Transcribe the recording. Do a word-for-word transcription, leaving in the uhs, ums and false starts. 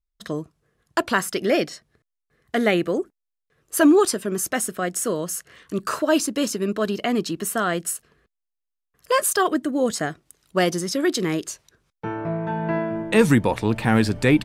bottle, a plastic lid, a label, some water from a specified source, and quite a bit of embodied energy besides. Let's start with the water. Where does it originate? Every bottle carries a date